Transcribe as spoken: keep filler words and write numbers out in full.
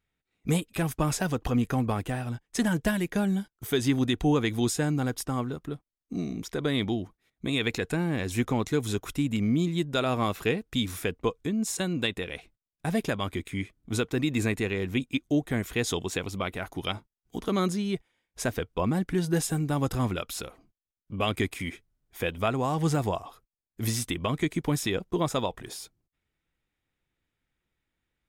Mais quand vous pensez à votre premier compte bancaire, tu sais, dans le temps à l'école, là, vous faisiez vos dépôts avec vos scènes dans la petite enveloppe. Là. Hum, c'était bien beau. Mais avec le temps, à ce vieux compte-là vous a coûté des milliers de dollars en frais, puis vous ne faites pas une scène d'intérêt. Avec la Banque Q, vous obtenez des intérêts élevés et aucun frais sur vos services bancaires courants. Autrement dit, ça fait pas mal plus de scènes dans votre enveloppe, ça. Banque Q. Faites valoir vos avoirs. Visitez banque q point c a pour en savoir plus.